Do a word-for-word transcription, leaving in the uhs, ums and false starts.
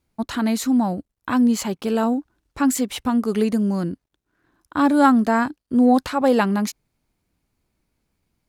थानाय समाव आंनि साइकेलाव फांसे बिफां गोग्लैदोंमोन आरो आं दा न'आव थाबायलांनांसिगोन।